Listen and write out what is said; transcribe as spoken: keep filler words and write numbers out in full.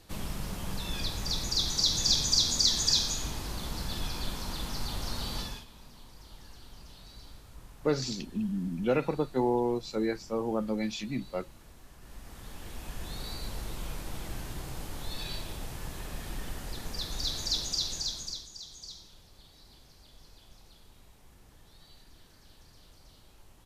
Pues mm, yo recuerdo que vos habías estado jugando Genshin Impact.